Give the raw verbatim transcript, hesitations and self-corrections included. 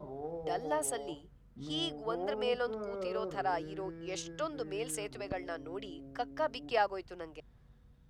ಡಲ್ಲಾಸ್ ಅಲ್ಲಿ ಹೀಗ್ ಒಂದ್ರ ಮೇಲೊಂದ್ ಕೂತಿರೋ ಥರ ಇರೋ ಎಷ್ಟೊಂದು ಮೇಲ್ ಸೇತುವೆಗಳ್ನ ನೋಡಿ ಕಕ್ಕ ಬಿಕ್ಕಿ ಆಗೋಯ್ತು ನಂಗೆ.